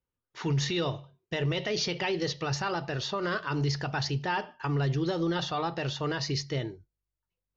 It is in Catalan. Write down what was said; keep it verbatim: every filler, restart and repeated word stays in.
Funció: permet aixecar i desplaçar la persona amb discapacitat amb l'ajuda d'una sola persona assistent.